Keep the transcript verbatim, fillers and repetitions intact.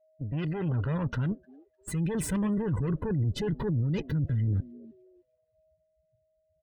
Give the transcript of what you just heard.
ᱵᱤᱨ ᱨᱮ ᱞᱟᱜᱟᱣ ᱟᱠᱟᱱ ᱥᱮᱸᱜᱮᱞ ᱥᱟᱢᱟᱝ ᱨᱮ ᱦᱚᱲ ᱠᱚ ᱞᱤᱪᱟᱹᱲ ᱠᱚ ᱢᱚᱱᱮᱜ ᱠᱟᱱ ᱛᱟᱦᱮᱱᱟ।